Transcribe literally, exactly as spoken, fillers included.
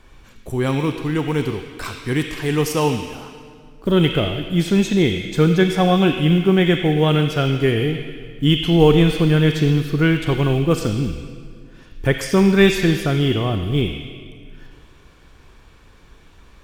고향으로 돌려보내도록 각별히 타일러 싸웁니다. 그러니까 이순신이 전쟁 상황을 임금에게 보고하는 장계에 이 두 어린 소년의 진술을 적어놓은 것은 백성들의 실상이 이러하니